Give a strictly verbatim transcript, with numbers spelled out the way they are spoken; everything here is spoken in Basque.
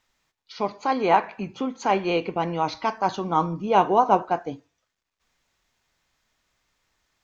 Sortzaileak itzultzaileek baino askatasun handiagoa daukate.